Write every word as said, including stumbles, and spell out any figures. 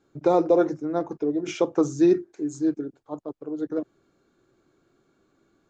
انتهى لدرجة إن أنا كنت باجيب الشطة الزيت، الزيت اللي بتتحط على الترابيزة كده